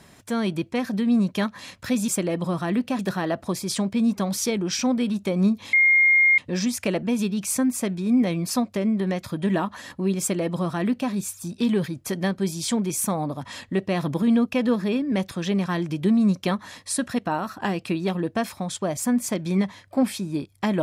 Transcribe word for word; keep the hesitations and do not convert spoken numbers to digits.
et des pères dominicains. Prési célébrera le Cathedra, la procession pénitentielle au chant des litanies, jusqu'à la basilique Sainte-Sabine, à une centaine de mètres de là, où il célébrera l'Eucharistie et le rite d'imposition des cendres. Le père Bruno Cadoré, maître général des Dominicains, se prépare à accueillir le pape François à Sainte-Sabine, confié à l'ordre.